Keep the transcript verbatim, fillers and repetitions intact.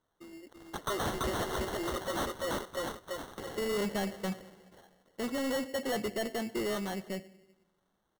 Sí, exacto. Es un gusto platicar contigo, Marcos.